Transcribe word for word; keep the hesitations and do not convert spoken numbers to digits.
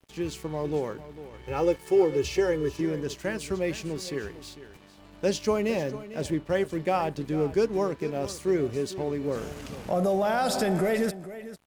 messages from our Lord, and I look forward to sharing with you in this transformational series. Let's join in as we pray for God to do a good work in us through His holy word. On the last and greatest